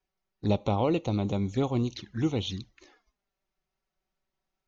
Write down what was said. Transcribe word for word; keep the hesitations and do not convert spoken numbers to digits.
La parole est à Madame Véronique Louwagie.